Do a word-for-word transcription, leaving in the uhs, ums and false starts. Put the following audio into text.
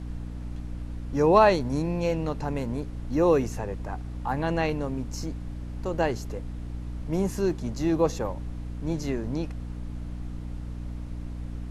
弱い人間のために用意された贖いの道と題して、民数記じゅうご章にじゅうに